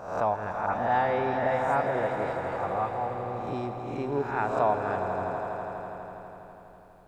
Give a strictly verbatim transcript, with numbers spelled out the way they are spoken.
จองนะครับได้ได้ทราบรายละเอียดนะครับว่าห้องที่ที่ลูกค้าจองมัน